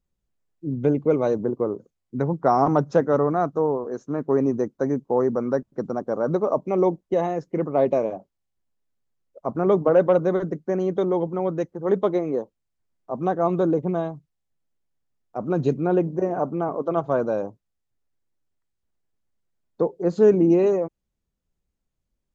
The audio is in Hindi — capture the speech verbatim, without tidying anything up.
बिल्कुल भाई बिल्कुल। देखो काम अच्छा करो ना तो इसमें कोई नहीं देखता कि कोई बंदा कितना कर रहा है। देखो अपना लोग क्या है, स्क्रिप्ट राइटर है। अपना लोग बड़े पर्दे पे दिखते नहीं है तो लोग अपने को देख के थोड़ी पकेंगे। अपना काम तो लिखना है। अपना जितना लिख दें अपना उतना फायदा है। तो इसलिए